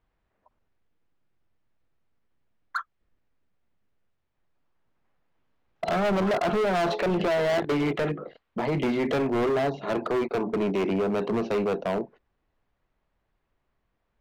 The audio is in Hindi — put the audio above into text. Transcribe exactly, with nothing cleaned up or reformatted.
हाँ, मतलब अरे आजकल क्या है यार, डिजिटल भाई डिजिटल गोल्ड आज हर कोई कंपनी दे रही है, मैं तुम्हें सही बताऊं।